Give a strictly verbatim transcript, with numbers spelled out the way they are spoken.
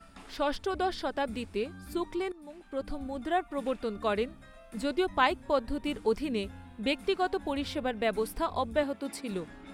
ষষ্ঠদশ শতাব্দীতে সুক্লেনমুং প্রথম মুদ্রার প্রবর্তন করেন, যদিও পাইক পদ্ধতির অধীনে ব্যক্তিগত পরিষেবার ব্যবস্থা অব্যাহত ছিল।